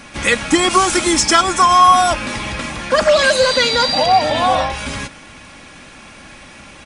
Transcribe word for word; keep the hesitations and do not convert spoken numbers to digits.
徹底分析しちゃうぞー。覚悟の姿に乗って